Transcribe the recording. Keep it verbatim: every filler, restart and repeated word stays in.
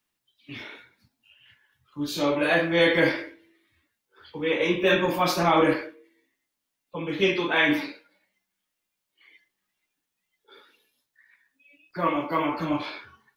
Goed zo, blijven werken. Probeer één tempo vast te houden. Van begin tot eind. Kom op, kom op, kom op.